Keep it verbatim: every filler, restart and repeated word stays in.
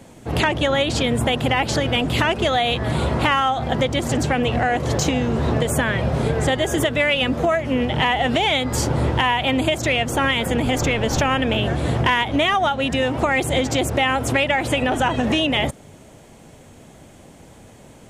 calculations, they could actually then calculate how the distance from the Earth to the Sun. So this is a very important uh, event uh, in the history of science, in the history of astronomy. Uh, now what we do, of course, is just bounce radar signals off of Venus.